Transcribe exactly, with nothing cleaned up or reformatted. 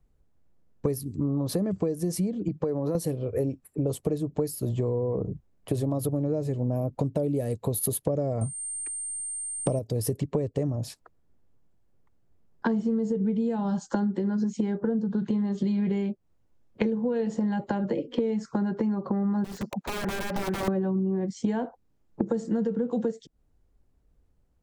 Pues no sé, me puedes decir y podemos hacer el- los presupuestos. Yo, yo sé más o menos hacer una contabilidad de costos para, para todo este tipo de temas. Ahí sí me serviría bastante. No sé si de pronto tú tienes libre el jueves en la tarde, que es cuando tengo como más desocupado el horario de la universidad. Y pues no te preocupes,